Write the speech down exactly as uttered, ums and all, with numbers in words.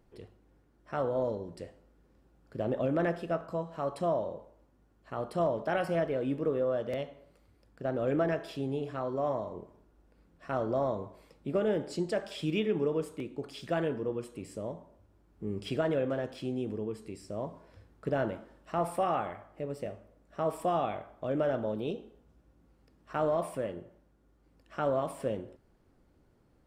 How old. 그 다음에 얼마나 키가 커? How tall. How tall. 따라서 해야 돼요. 입으로 외워야 돼. 그 다음에 얼마나 기니? How long. How long. 이거는 진짜 길이를 물어볼 수도 있고 기간을 물어볼 수도 있어. 음, 기간이 얼마나 기니 물어볼 수도 있어. 그 다음에 How far. 해보세요. How far. 얼마나 머니? How often. How often.